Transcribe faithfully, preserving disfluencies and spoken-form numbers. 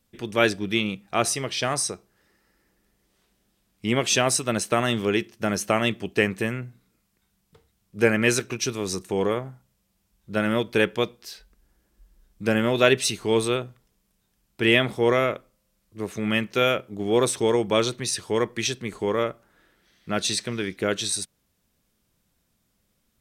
по двайсет години. Аз имах шанса. Имах шанса да не стана инвалид, да не стана импотентен, да не ме заключат в затвора, да не ме отрепат, да не ме удари психоза. Приемам хора в момента, говоря с хора, обаждат ми се хора, пишат ми хора. Значи искам да ви кажа, че с